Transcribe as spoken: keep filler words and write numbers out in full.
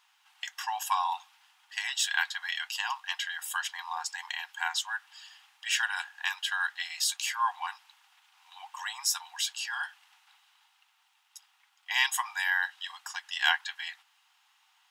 a profile page to activate your account. Enter your first name, last name, and password. Be sure to enter a secure one. More greens, the more secure. And from there, you would click the activate